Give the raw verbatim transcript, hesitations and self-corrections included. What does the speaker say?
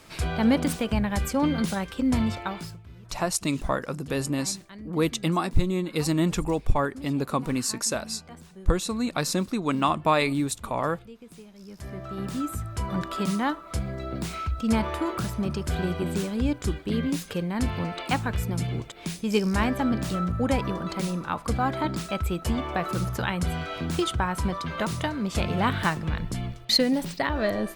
damit es der Generation unserer Kinder nicht auch so geht. Testing part of the business, which in my opinion is an integral part in the company's success. Personally, I simply would not buy a used car. Pflegeserie für Babys und Kinder. Die Naturkosmetik-Pflegeserie tut Babys, Kindern und Erwachsenen gut. Wie sie gemeinsam mit ihrem Bruder ihr Unternehmen aufgebaut hat, erzählt sie bei fünf zu eins. Viel Spaß mit Doktor Michaela Hagemann. Schön, dass du da bist.